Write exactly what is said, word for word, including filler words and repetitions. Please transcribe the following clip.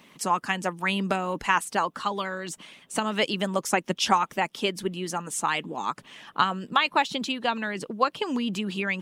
It's all kinds of rainbow pastel colors. Some of it even looks like the chalk that kids would use on the sidewalk. Um, my question to you, Governor, is what can we do here in